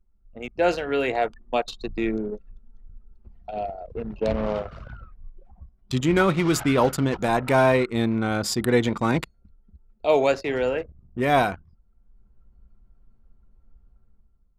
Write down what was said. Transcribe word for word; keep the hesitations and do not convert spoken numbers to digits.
and he doesn't really have much to do uh, in general. Did you know he was the ultimate bad guy in uh, Secret Agent Clank? Oh, was he really? Yeah.